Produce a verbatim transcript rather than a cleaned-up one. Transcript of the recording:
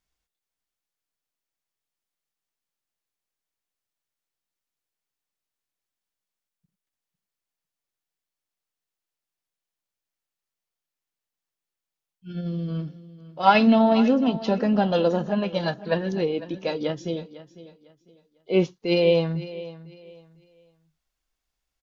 Mm, ay, no, esos me chocan cuando los hacen de que en las clases de ética, ya sé. Este,